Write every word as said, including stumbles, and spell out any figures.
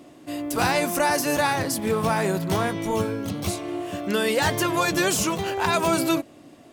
Твои фразы разбивают мой пульс, но я тобой дышу, а воздух